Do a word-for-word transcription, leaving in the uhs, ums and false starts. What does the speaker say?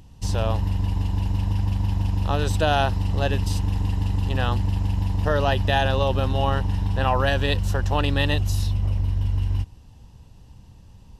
So I'll just uh, let it, you know, purr like that a little bit more. Then I'll rev it for twenty minutes.